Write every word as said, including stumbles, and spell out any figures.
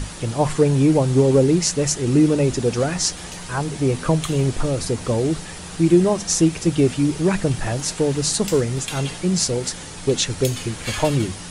in offering you on your release this illuminated address and the accompanying purse of gold, we do not seek to give you recompense for the sufferings and insults which have been heaped upon you,